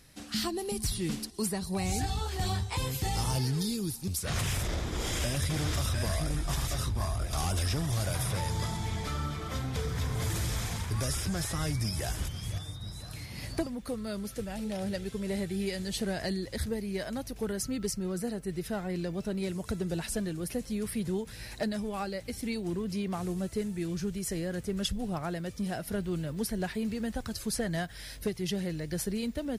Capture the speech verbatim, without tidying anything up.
حمامات جود وزغوان على مية واثنين آخر الأخبار الأخبار على جوهرة فام. بسمة صعيدية. تضمكم مستمعينا واهلا بكم الى هذه النشره الاخباريه. الناطق الرسمي باسم وزاره الدفاع الوطني المقدم بالحسن الوسلتي يفيد انه على اثر ورود معلومات بوجود سياره مشبوهه على متنها افراد مسلحين بمنطقه فسانه في اتجاه القصرين، تم